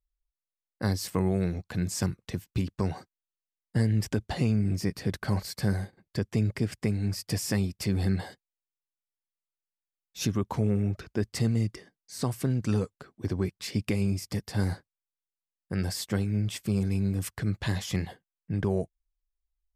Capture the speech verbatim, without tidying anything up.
As for all consumptive people, and the pains it had cost her to think of things to say to him. She recalled the timid, softened look with which he gazed at her, and the strange feeling of compassion and awe